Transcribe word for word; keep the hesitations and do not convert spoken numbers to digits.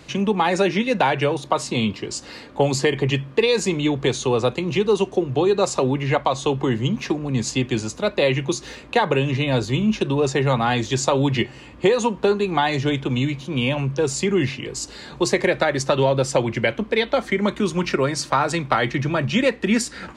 garantindo mais agilidade aos pacientes. Com cerca de treze mil pessoas atendidas, o Comboio da Saúde já passou por vinte e um municípios estratégicos que abrangem as vinte e duas regionais de saúde, resultando em mais de oito mil e quinhentas cirurgias. O secretário estadual da Saúde, Beto Preto, afirma que os mutirões fazem parte de uma diretriz